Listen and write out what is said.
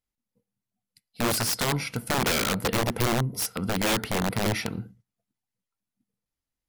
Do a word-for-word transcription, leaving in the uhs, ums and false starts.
He was a staunch defender of the independence of the European Commission.